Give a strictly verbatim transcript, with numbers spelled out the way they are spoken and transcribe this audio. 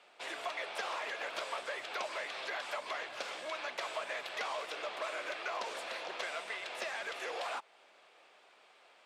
You fucking die and your sympathies don't mean shit to me. When the government goes and the predator knows, you better be dead if you wanna